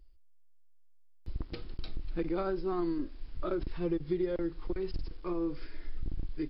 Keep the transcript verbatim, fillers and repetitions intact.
Hey guys, um, I've had a video request of the